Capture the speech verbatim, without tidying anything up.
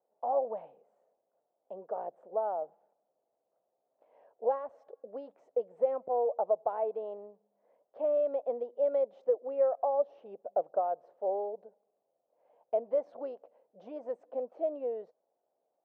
always in God's love. Last week's example of abiding came in the image that we are all sheep of God's fold. And this week, Jesus continues